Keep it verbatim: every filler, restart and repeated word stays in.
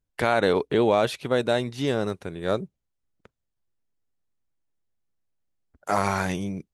Cara, eu, eu acho que vai dar Indiana, tá ligado? Ah, em-